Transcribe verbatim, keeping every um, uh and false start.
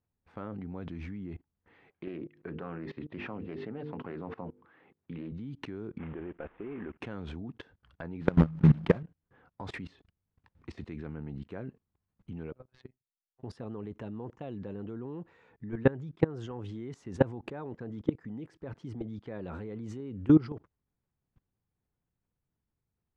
fin du mois de juillet. Et dans les, cet échange des S M S entre les enfants, il est dit qu'ils devaient passer le quinze août un examen médical en Suisse. Et cet examen médical, il ne l'a pas passé. Concernant l'état mental d'Alain Delon, le lundi quinze janvier, ses avocats ont indiqué qu'une expertise médicale réalisée deux jours